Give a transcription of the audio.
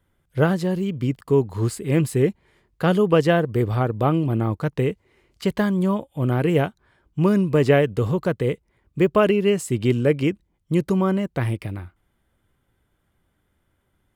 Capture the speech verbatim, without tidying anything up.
ᱨᱟᱡᱽᱟᱹᱨᱤ ᱵᱤᱫ ᱠᱚ ᱜᱷᱩᱥ ᱮᱢ ᱥᱮ ᱠᱟᱞᱳᱵᱟᱡᱟᱨ ᱵᱮᱣᱦᱟᱨ ᱵᱟᱝ ᱢᱟᱱᱟᱣ ᱠᱟᱛᱮ ᱪᱮᱛᱟᱱ ᱧᱚᱜ ᱚᱱᱟ ᱨᱮᱭᱟᱜ ᱢᱟᱹᱱ ᱵᱟᱹᱡᱟᱹᱭ ᱫᱚᱦᱚ ᱠᱟᱛᱮ ᱵᱮᱯᱟᱨᱤ ᱨᱮ ᱥᱤᱜᱤᱞ ᱞᱟᱹᱜᱤᱫ ᱧᱩᱛᱩᱢᱟᱱ ᱮ ᱛᱟᱦᱮ ᱠᱟᱱᱟ ᱾